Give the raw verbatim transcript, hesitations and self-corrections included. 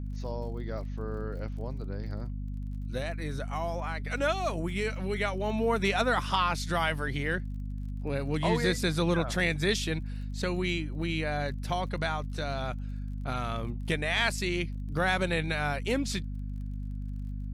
That's all we got for F one today, huh? That is all I got. No, we we got one more. The other Haas driver here. We'll, we'll use oh, yeah, this as a little yeah. transition. So we we uh, talk about uh, um, Ganassi grabbing an uh, IMSA